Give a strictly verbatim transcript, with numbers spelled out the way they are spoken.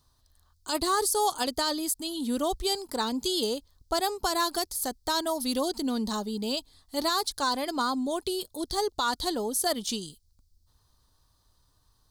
અઢારસો અડતાલીસની યુરોપિયન ક્રાંતિએ પરંપરાગત સત્તાનો વિરોધ નોંધાવીને રાજકારણમાં મોટી ઉથલપાથલો સર્જી.